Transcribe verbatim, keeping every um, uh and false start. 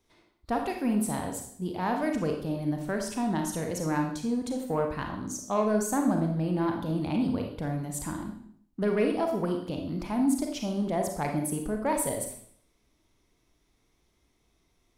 Doctor Green says the average weight gain in the first trimester is around two to four pounds, although some women may not gain any weight during this time. The rate of weight gain tends to change as pregnancy progresses.